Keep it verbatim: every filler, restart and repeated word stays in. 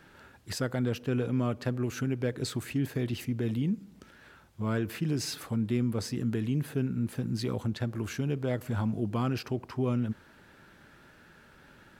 Ich sage an der Stelle immer, Tempelhof Schöneberg ist so vielfältig wie Berlin, weil vieles von dem, was Sie in Berlin finden, finden Sie auch in Tempelhof Schöneberg. Wir haben urbane Strukturen.